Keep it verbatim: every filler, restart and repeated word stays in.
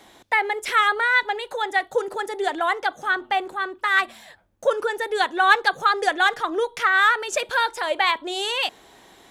แต่มันช้ามากมันไม่ควรจะคุณควรจะเดือดร้อนกับความเป็นความตายคุณควรจะเดือดร้อนกับความเดือดร้อนของลูกค้าไม่ใช่เพิกเฉยแบบนี้